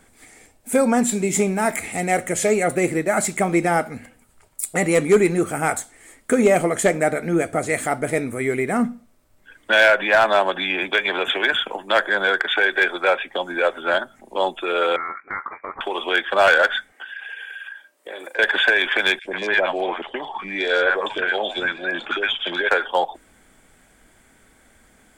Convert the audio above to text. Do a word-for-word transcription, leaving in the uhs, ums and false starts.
Veel mensen die zien N A C en R K C als degradatiekandidaten. En die hebben jullie nu gehad. Kun je eigenlijk zeggen dat het nu pas echt gaat beginnen voor jullie dan? Nou ja, die aanname, die, ik weet niet of dat zo is. Of N A C en R K C degradatiekandidaten zijn. Want uh, vorige week van Ajax. En R K C vind ik een meer dan behoorlijke ploeg. Die uh, hebben ook tegen ons in de wedstrijd gewoon